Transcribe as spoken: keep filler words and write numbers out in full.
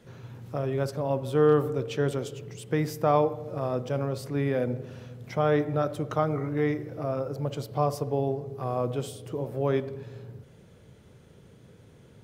Uh, you guys can all observe the chairs are spaced out uh, generously, and try not to congregate uh, as much as possible uh, just to avoid